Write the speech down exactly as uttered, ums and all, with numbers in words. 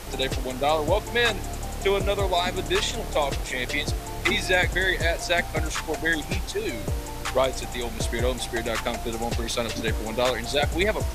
today for one dollar. Welcome in to another live edition of Talk of Champions. He's Zach Berry at Zach underscore Berry. He too writes at the Ole Miss Spirit, ole miss spirit dot com. Click on for sign up today for one dollar. And Zach, we have a